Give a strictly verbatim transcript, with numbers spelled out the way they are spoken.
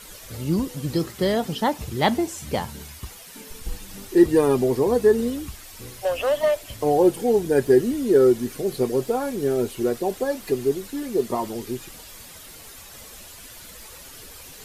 View du docteur Jacques Labesca. Eh bien, bonjour Nathalie. Bonjour Jacques. On retrouve Nathalie euh, du fond de sa Bretagne, hein, sous la tempête, comme d'habitude. Pardon, je suis...